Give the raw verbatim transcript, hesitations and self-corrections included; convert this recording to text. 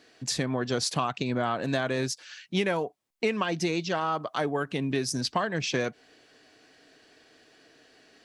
Tim were just talking about. And that is, you know, in my day job, I work in business partnership.